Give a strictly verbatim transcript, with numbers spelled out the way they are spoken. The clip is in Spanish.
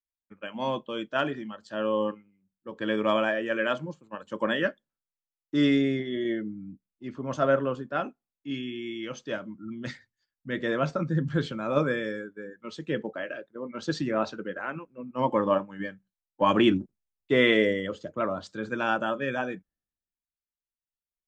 remoto y tal, y marcharon lo que le duraba a ella el Erasmus, pues marchó con ella. Y, y fuimos a verlos y tal. Y, hostia, me, me quedé bastante impresionado de, de... No sé qué época era, creo. No sé si llegaba a ser verano, no, no me acuerdo ahora muy bien. O abril. Que, hostia, claro, a las tres de la tarde era de